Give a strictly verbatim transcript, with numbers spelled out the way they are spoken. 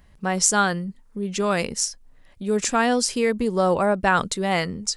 My son, rejoice. Your trials here below are about to end.